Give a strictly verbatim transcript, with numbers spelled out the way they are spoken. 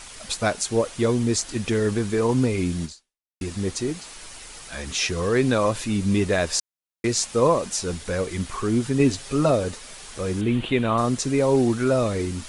Perhaps that's what young Mister d'Urberville means, he admitted. And sure enough, he mid have serious thoughts about improving his blood by linking on to the old line.